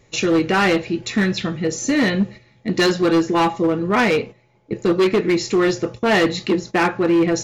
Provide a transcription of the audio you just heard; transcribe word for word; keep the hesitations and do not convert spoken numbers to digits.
surely die if he turns from his sin and does what is lawful and right. If the wicked restores the pledge, gives back what he has